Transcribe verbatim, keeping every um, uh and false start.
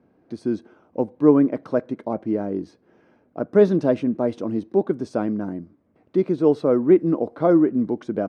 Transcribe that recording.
practices of brewing eclectic I P As, a presentation based on his book of the same name. Dick has also written or co-written books about